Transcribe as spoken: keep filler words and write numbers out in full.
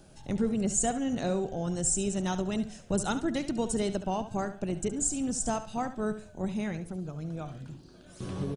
improving to seven and oh on the season. Now, the wind was unpredictable today at the ballpark, but it didn't seem to stop Harper or Herring from going yard.